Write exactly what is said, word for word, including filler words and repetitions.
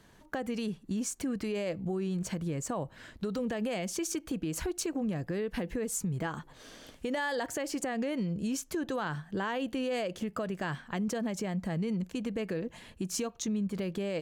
가들이 이스트우드에 모인 자리에서 노동당의 씨씨티비 설치 공약을 발표했습니다. 이날 락살 시장은 이스트우드와 라이드의 길거리가 안전하지 않다는 피드백을 이 지역 주민들에게